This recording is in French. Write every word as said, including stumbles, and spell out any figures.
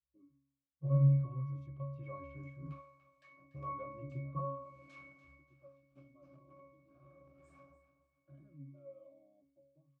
Ouais, mais comment je suis parti? Genre, je, je- on m'avait amené quelque part. Euh, j'étais parti très mal au, au début. Euh, en transport.